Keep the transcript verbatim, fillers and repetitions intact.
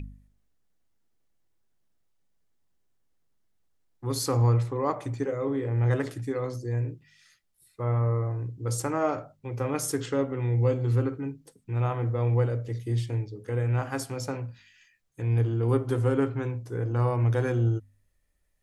بص، هو الفروع كتيرة قوي، يعني مجالات كتيرة قصدي يعني. ف بس انا متمسك شويه بالموبايل ديفلوبمنت، ان انا اعمل بقى موبايل ابلكيشنز وكده، لان انا حاسس مثلا ان الويب ديفلوبمنت اللي هو مجال